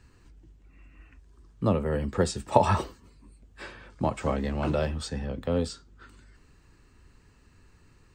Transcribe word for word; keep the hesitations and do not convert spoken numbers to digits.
Not a very impressive pile. Might try again one day, we'll see how it goes.